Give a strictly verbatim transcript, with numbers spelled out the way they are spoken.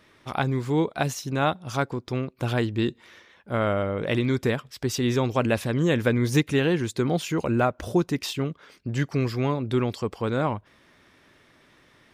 À nouveau, Hassina Rakoton Daraïbé. Euh, elle est notaire, spécialisée en droit de la famille. Elle va nous éclairer justement sur la protection du conjoint de l'entrepreneur.